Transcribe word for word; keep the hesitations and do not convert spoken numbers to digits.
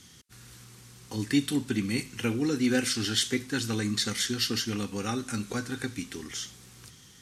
El títol primer regula diversos aspectes de la inserció sociolaboral en quatre capítols.